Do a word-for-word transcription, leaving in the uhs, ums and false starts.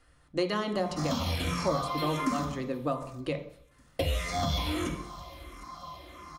They dined out together, of course, with all the luxury that wealth can give.